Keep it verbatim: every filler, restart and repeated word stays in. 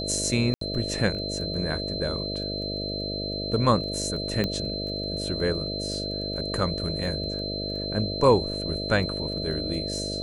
The scene of pretense had been acted out. The months of tension and surveillance had come to an end, and both were thankful for their release.